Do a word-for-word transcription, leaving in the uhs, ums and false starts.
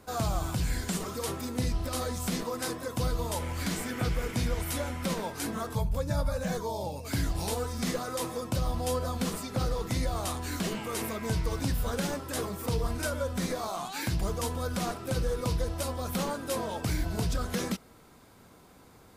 Soy optimista y sigo en este juego. Si me perdí lo siento, me acompañaba el ego. Hoy día lo contamos, la música lo guía. Un pensamiento diferente, un flow en rebeldía. Puedo hablarte de lo que está pasando. Mucha gente